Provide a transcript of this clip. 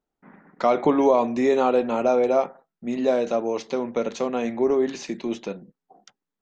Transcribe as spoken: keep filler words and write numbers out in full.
Kalkulu handienaren arabera, mila eta bostehun pertsona inguru hil zituzten.